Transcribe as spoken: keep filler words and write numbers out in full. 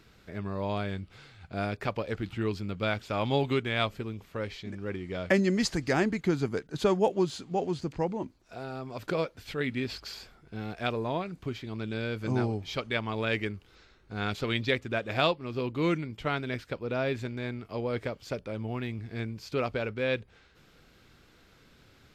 M R I and uh, a couple of epidurals in the back. So I'm all good now, feeling fresh and ready to go. And you missed a game because of it. So what was what was the problem? Um, I've got three discs uh, out of line, pushing on the nerve, and oh. that shot down my leg. And uh, so we injected that to help, and it was all good, and trained the next couple of days. And then I woke up Saturday morning and stood up out of bed.